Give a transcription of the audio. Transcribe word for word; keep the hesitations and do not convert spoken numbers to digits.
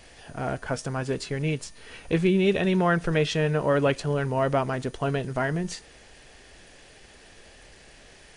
uh, customize it to your needs. If you need any more information or would like to learn more about my deployment environment,